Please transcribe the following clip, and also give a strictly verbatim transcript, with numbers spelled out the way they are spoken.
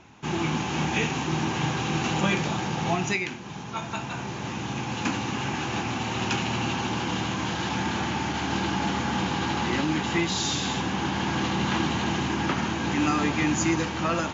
Wait, one second. Yummy fish. And now you can see the color.